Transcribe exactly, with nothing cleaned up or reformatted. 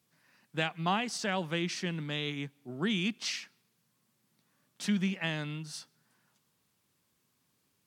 that my salvation may reach to the ends